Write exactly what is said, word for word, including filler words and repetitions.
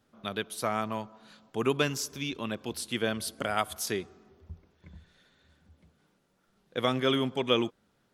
nadepsáno Podobenství o nepoctivém správci. Evangelium podle Lukáše,